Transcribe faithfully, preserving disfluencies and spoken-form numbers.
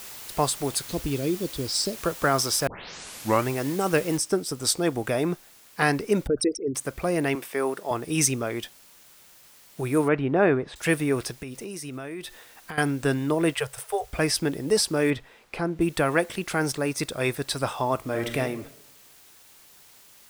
It's possible to copy it over to a separate browser set, running another instance of the Snowball game, and input it into the player name field on easy mode. We already know it's trivial to beat easy mode, and the knowledge of the fort placement in this mode can be directly translated over to the hard mode game.